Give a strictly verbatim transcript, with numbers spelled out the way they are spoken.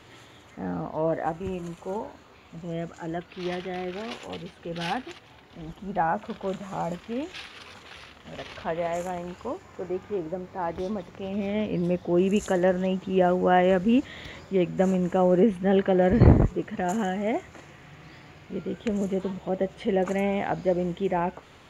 और अभी इनको जो है अब अलग किया जाएगा और उसके बाद इनकी राख को झाड़ के रखा जाएगा इनको। तो देखिए एकदम ताज़े मटके हैं, इनमें कोई भी कलर नहीं किया हुआ है अभी, ये एकदम इनका ओरिजिनल कलर दिख रहा है। ये देखिए मुझे तो बहुत अच्छे लग रहे हैं। अब जब इनकी राख